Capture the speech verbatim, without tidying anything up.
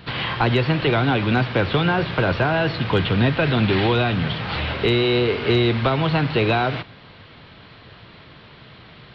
Ayer se entregaron a algunas personas frazadas y colchonetas donde hubo daños. Eh, eh, vamos a entregar